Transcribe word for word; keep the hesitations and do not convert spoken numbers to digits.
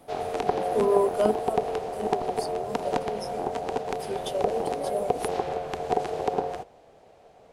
Urugaga rw'ubuzima yagize icyicaro cy'igihugu